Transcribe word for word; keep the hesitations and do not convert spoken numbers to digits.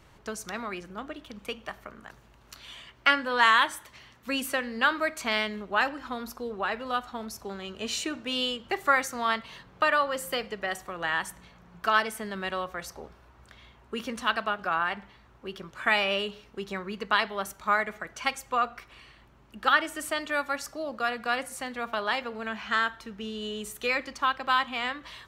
those memories. Nobody can take that from them. And the last reason, number ten, why we homeschool, why we love homeschooling, it should be the first one, but always save the best for last. God is in the middle of our school. We can talk about God, we can pray, we can read the Bible as part of our textbook. God is the center of our school. God, God is the center of our life, and we don't have to be scared to talk about him,